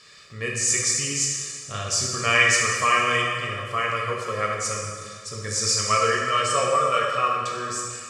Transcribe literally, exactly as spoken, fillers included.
mid sixties, uh, super nice. We're finally, you know, finally hopefully having some some consistent weather. Even though I saw one of the commenters